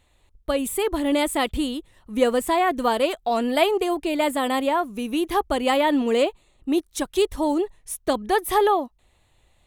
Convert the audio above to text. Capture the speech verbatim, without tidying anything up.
पैसे भरण्यासाठी व्यवसायाद्वारे ऑनलाइन देऊ केल्या जाणाऱ्या विविध पर्यायांमुळे मी चकित होऊन स्तब्धच झालो.